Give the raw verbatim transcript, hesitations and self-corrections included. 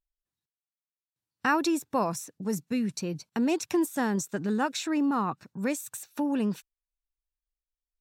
Audi's boss was booted amid concerns that the luxury marque risks falling